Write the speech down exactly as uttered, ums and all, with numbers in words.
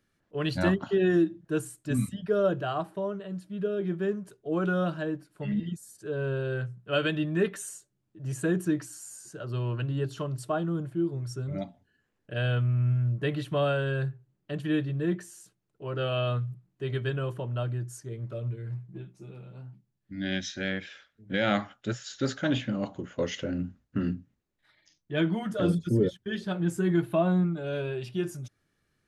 Und ich Ja. denke, dass der Mhm. Sieger davon entweder gewinnt oder halt vom Mhm. East, äh, weil wenn die Knicks, die Celtics, also wenn die jetzt schon zwei null in Führung sind, Ja. ähm, denke ich mal, entweder die Knicks oder der Gewinner vom Nuggets gegen Thunder wird, äh, Nee, safe. Ja, das, das kann ich mir auch gut vorstellen. Hm. ja gut, also Also das cool. Gespräch hat mir sehr gefallen. Äh, ich gehe jetzt ins